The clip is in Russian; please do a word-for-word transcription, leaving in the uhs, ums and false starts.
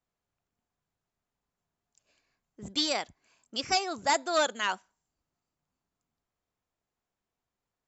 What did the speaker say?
сбер михаил задорнов